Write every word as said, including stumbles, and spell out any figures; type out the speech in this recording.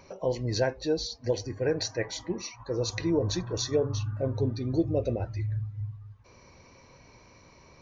els missatges dels diferents textos que descriuen situacions amb contingut matemàtic.